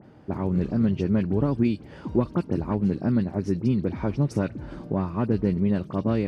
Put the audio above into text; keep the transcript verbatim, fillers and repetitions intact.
العون الأمن جمال بوراوي وقتل عون الأمن عز الدين بالحاج نصر وعدد من القضايا